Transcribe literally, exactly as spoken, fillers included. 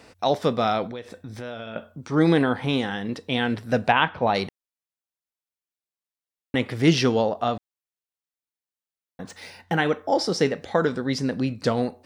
Elphaba with the broom in her hand and the backlight visual of. And I would also say that part of the reason that we don't